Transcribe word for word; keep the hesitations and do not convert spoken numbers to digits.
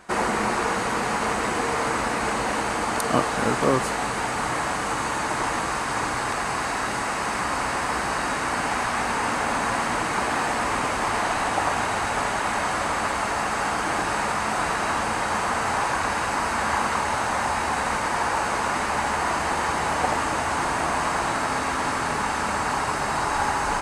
Oh, there it goes.